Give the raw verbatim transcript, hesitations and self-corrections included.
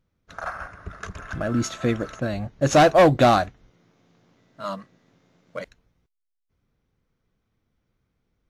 My least favorite thing. Aside, oh god. Um, wait.